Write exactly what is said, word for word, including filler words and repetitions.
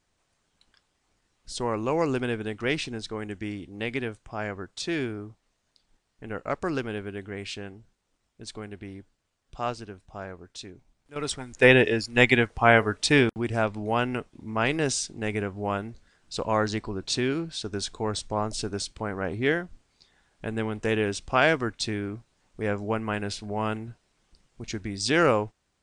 So our lower limit of integration is going to be negative pi over two, and our upper limit of integration is going to be positive pi over two. Notice when theta is negative pi over two, we'd have one minus negative one, so r is equal to two, so this corresponds to this point right here. And then when theta is pi over two, we have one minus one, which would be zero,